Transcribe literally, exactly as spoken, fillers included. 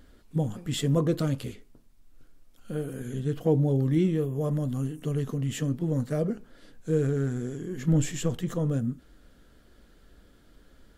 Bon, puis c'est moi qui étais inquiet. Euh, les trois mois au lit, vraiment dans, dans des conditions épouvantables, euh, je m'en suis sorti quand même.